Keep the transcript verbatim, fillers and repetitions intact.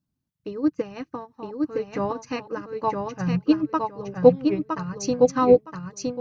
表姐放學去咗赤鱲角長天北路公園打韆鞦